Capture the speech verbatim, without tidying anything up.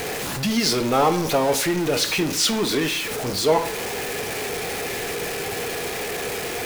Diese nahmen daraufhin das Kind zu sich und sorgten